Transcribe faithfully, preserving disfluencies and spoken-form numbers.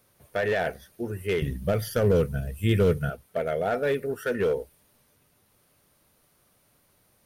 Pallars, Urgell, Barcelona, Girona, Peralada i Rosselló.